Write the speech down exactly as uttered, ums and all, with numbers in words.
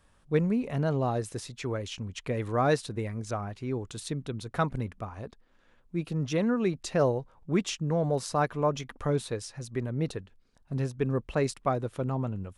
When we analyze the situation which gave rise to the anxiety or to symptoms accompanied by it, we can generally tell which normal psychologic process has been omitted and has been replaced by the phenomenon of